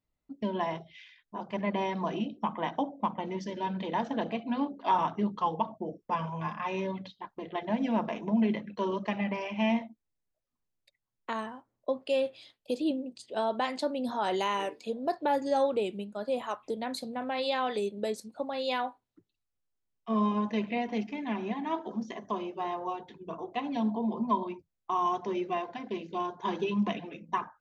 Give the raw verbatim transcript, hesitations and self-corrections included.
như là uh, Canada, Mỹ hoặc là Úc hoặc là New Zealand thì đó sẽ là các nước uh, yêu cầu bắt buộc bằng uh, ai eo, đặc biệt là nếu như mà bạn muốn đi định cư ở Canada ha. À, ok. Thế thì uh, bạn cho mình hỏi là thế mất bao lâu để mình có thể học từ năm chấm năm ai eo đến bảy chấm không ai eo? Ờ, thì ra thì cái này á, nó cũng sẽ tùy vào uh, trình độ cá nhân của mỗi người, uh, tùy vào cái việc uh, thời gian bạn luyện tập